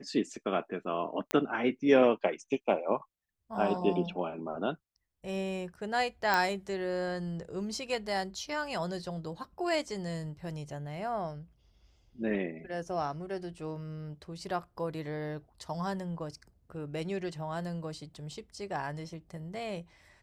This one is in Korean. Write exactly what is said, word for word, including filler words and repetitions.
수 있을 것 같아서 어떤 아이디어가 있을까요? 아이들이 어, 좋아할 만한? 예, 그 나이 때 아이들은 음식에 대한 취향이 어느 정도 확고해지는 편이잖아요. 네. 그래서 아무래도 좀 도시락 거리를 정하는 것, 그 메뉴를 정하는 것이 좀 쉽지가 않으실 텐데,